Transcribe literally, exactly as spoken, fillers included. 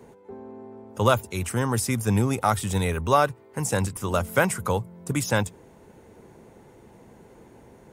The left atrium receives the newly oxygenated blood and sends it to the left ventricle to be sent